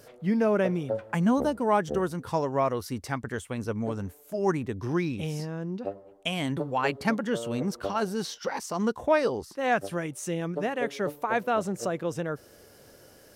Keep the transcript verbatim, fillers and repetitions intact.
You know what I mean. I know that garage doors in Colorado see temperature swings of more than forty degrees. And? And wide temperature swings causes stress on the coils. That's right, Sam. That extra five thousand cycles in our